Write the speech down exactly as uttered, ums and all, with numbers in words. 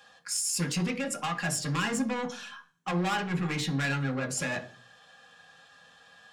certificates, all customizable, a lot of information right on their website.